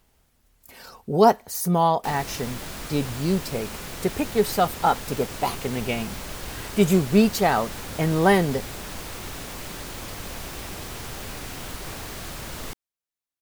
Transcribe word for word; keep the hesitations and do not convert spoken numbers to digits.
What small action did you take to pick yourself up to get back in the game? Did you reach out and lend